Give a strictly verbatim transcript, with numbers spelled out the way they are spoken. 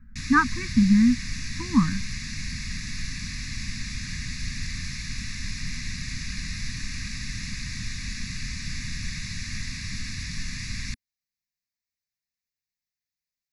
Not three figures, four.